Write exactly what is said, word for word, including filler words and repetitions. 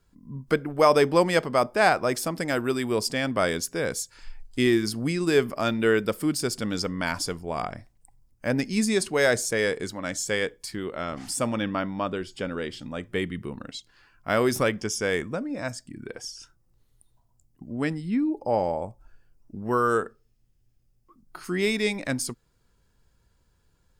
But while they blow me up about that, like something I really will stand by is this, is we live under, the food system is a massive lie. And the easiest way I say it is when I say it to um, someone in my mother's generation, like baby boomers. I always like to say, let me ask you this. When you all were creating and supporting